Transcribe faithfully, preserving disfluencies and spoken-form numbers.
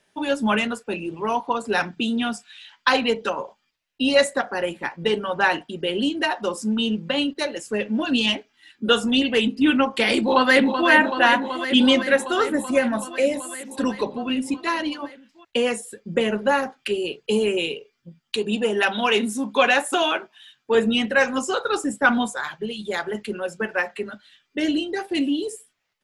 rubios, morenos, pelirrojos, lampiños, hay de todo. Y esta pareja de Nodal y Belinda, dos mil veinte les fue muy bien. dos mil veintiuno, que hay boda en puerta. Y mientras todos decíamos, es truco publicitario, es verdad que, eh, que vive el amor en su corazón, pues mientras nosotros estamos, hable y hable, que no es verdad, que no. Belinda feliz,